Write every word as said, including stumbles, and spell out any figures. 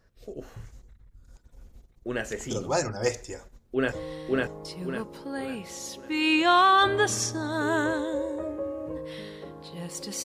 Uf. Un asesino. Pero tu padre era una bestia. Una, una, una, una, una.